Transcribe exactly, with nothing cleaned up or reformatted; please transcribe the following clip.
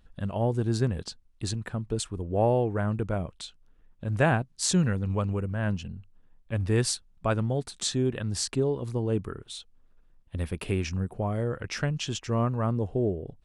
and all that is in it is encompassed with a wall round about, and that sooner than one would imagine, and this by the multitude and the skill of the labourers. And if occasion require, a trench is drawn round the whole,